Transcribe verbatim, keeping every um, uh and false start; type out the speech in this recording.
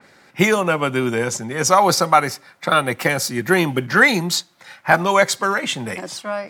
He'll never do this. And it's always somebody's trying to cancel your dream. But dreams have no expiration dates. That's right.